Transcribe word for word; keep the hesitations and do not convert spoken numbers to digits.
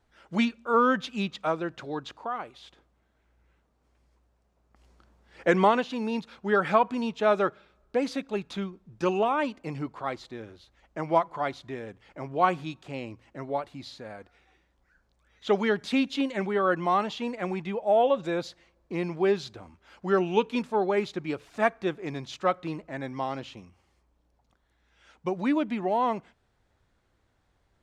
We urge each other towards Christ. Admonishing means we are helping each other basically to delight in who Christ is and what Christ did and why He came and what He said. So we are teaching and we are admonishing, and we do all of this in wisdom. We are looking for ways to be effective in instructing and admonishing. But we would be wrong